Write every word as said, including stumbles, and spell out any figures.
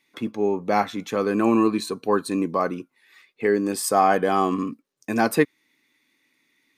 people bash each other. No one really supports anybody here in this side. Um, and that takes